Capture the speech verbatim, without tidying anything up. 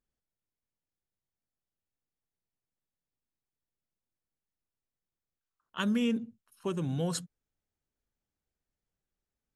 I mean, for the most